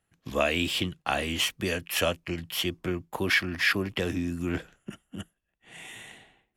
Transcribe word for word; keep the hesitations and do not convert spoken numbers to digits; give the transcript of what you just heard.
weichen Eisbär, Zottel, Zippel, Kuschel, Schulterhügel.